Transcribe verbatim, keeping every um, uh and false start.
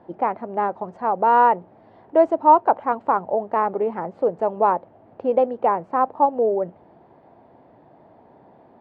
ในการทำนาของชาวบ้านโดยเฉพาะกับทางฝั่งองค์การบริหารส่วนจังหวัดที่ได้มีการทราบข้อมูล